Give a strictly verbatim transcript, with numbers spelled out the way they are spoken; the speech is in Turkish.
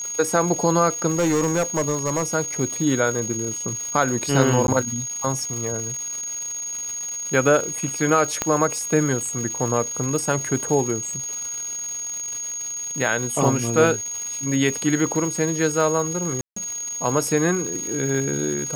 Ve sen bu konu hakkında yorum yapmadığın zaman sen kötü ilan ediliyorsun. Halbuki sen Hmm. normal bir insansın yani. Ya da fikrini açıklamak istemiyorsun bir konu hakkında, sen kötü oluyorsun. Yani sonuçta Anladım. şimdi yetkili bir kurum seni cezalandırmıyor. Ama senin e,